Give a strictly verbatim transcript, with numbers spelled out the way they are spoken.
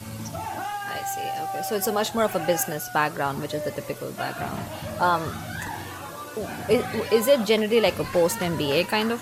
I see. Okay, so it's a much more of a business background, which is the typical background. Um, is, is it generally like a post M B A kind of